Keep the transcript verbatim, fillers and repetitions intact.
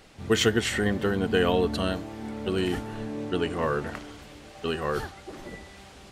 Wish I could stream during the day all the time. Really, really hard. Really hard.